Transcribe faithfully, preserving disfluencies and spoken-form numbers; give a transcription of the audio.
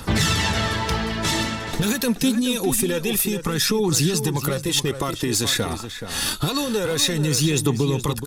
На гэтым тыдні ў Філадэльфіі прайшоў з'езд дэмакратычнай партыі ЗША. Галоўнае рашэнне з'езду было